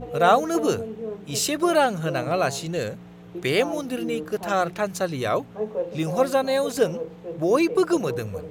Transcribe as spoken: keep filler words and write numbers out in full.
रावनोबो इसेबो रां होनाङालासिनो बे मन्दिरनि गोथार थानसालियाव लिंहरजानायाव जों बयबो गोमोदोंमोन!